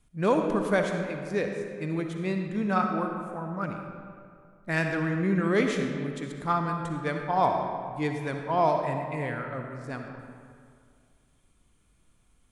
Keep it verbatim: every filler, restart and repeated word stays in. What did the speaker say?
No profession exists in which men do not work for money, and the remuneration which is common to them all gives them all an air of resemblance.